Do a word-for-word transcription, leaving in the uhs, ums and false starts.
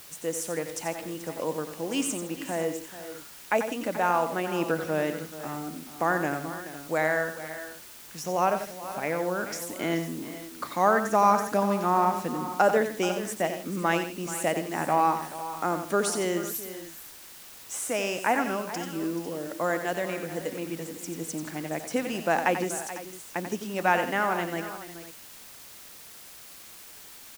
this sort of technique of over-policing, because I think about my neighborhood, um, Barnum, where there's a lot of fireworks and car exhaust going off and other things that might be setting that off, um, versus, say, I don't know, D U or, or another neighborhood that maybe doesn't see the same kind of activity, but I just, I'm thinking about it now and I'm like,